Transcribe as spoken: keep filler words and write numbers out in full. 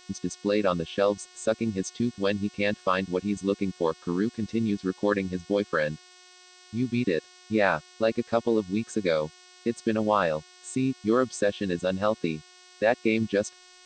It's displayed on the shelves, sucking his tooth when he can't find what he's looking for. Karoo continues recording his boyfriend. You beat it. Yeah, like a couple of weeks ago. It's been a while. See, your obsession is unhealthy. That game just